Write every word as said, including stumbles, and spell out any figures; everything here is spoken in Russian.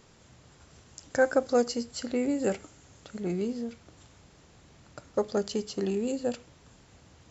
как оплатить телевизор телевизор как оплатить телевизор